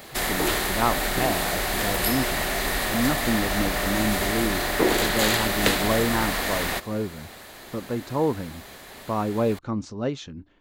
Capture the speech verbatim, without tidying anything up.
Without care, without reason, and nothing would make the men believe that they had been blown out by his clothing. But they told him, by way of consolation,